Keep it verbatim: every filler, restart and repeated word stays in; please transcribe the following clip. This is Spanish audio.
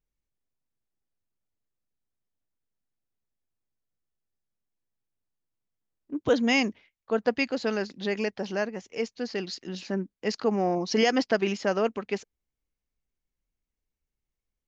Pues men, cortapicos son las regletas largas. Esto es el, el sen- es como, se llama estabilizador porque es